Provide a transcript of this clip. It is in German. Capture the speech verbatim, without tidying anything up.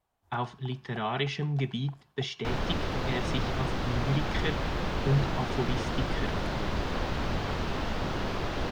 Auf literarischem Gebiet betätigt er sich als Lyriker und Aphoristiker.